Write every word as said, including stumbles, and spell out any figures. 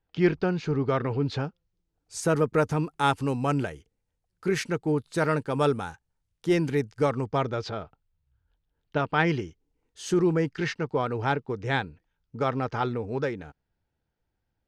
कीर्तन सुरु गर्नुहुन्छ, सर्वप्रथम आफ्नो मनलाई कृष्णको चरणकमलमा केन्द्रित गर्नुपर्दछ। तपाईँले सुरुमै कृष्णको अनुहारको ध्यान गर्न थाल्नु हुँदैन।